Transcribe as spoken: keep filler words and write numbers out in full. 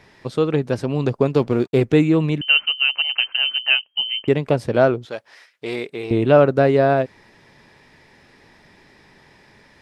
nosotros y te hacemos un descuento, pero he pedido mil, quieren cancelarlo, o sea, eh, eh, la verdad ya